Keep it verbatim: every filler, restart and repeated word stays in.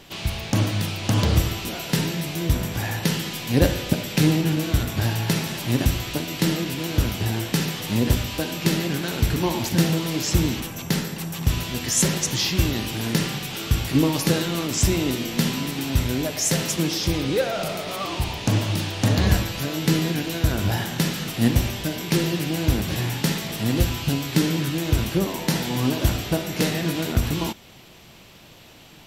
Get up, get up, get up, get up, get up, get up. Come on, stand on the scene like a sex machine. Come on, stand on the scene like a sex machine. Yo, get up, get up, get up, get up, get up, get up. Come on, get up, get up. Come on.